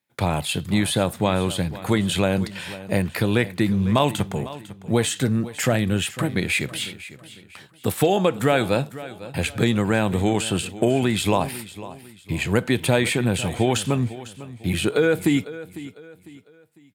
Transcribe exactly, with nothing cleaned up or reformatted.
parts of New South Wales and Queensland and collecting multiple Western Trainers Premierships. The former drover has been around horses all his life. His reputation as a horseman, his earthy